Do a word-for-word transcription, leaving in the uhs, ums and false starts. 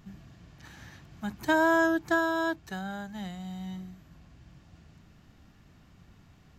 また歌ったね